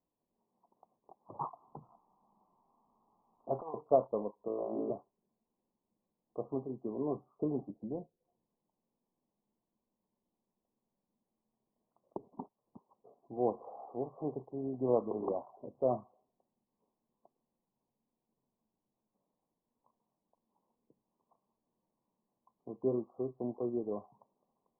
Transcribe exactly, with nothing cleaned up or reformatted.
Это вот карта, вот видно. Посмотрите, ну, скриньте себе. Вот, в общем, такие дела, друзья. Это во-первых, человек ему поверил.